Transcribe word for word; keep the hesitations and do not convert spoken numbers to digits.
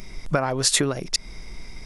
But I was too late.